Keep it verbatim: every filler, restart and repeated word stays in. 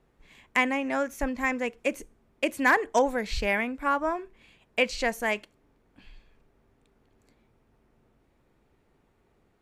And I know sometimes, like, it's it's not an oversharing problem. It's just, like,